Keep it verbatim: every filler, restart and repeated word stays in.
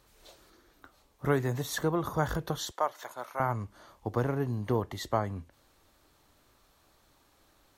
Roedd e'n ddisgybl chweched dosbarth ac yn rhan o Bererindod i Sbaen.